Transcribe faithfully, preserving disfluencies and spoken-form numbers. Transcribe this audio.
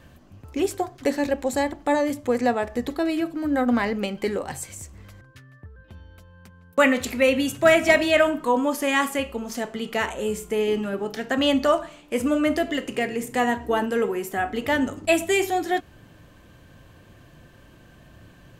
Listo, dejas reposar para después lavarte tu cabello como normalmente lo haces. Bueno, chiquibabies, pues ya vieron cómo se hace, cómo se aplica este nuevo tratamiento. Es momento de platicarles cada cuándo lo voy a estar aplicando. Este es un tratamiento